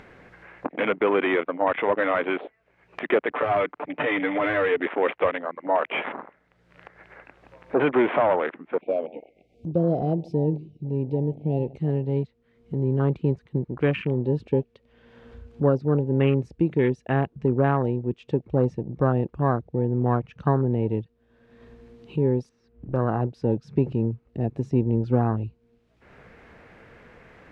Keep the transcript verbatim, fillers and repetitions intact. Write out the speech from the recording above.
inability of the march organizers to get the crowd contained in one area before starting on the march. This is Bruce Holloway from Fifth Avenue. Bella Abzug, the Democratic candidate in the nineteenth Congressional District, was one of the main speakers at the rally which took place at Bryant Park, where the march culminated. Here's Bella Abzug speaking at this evening's rally.